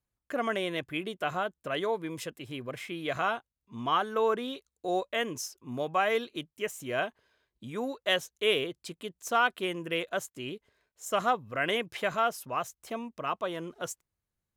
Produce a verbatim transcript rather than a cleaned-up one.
आक्रमणेन पीडितः त्रयोविंशतिः वर्षीयः माल्लोरी ओवेन्स् मोबैल् इत्यस्य यू एस् ए चिकित्साकेन्द्रे अस्ति, सः व्रणेभ्यः स्वास्थ्यं प्रापयन् अस्ति।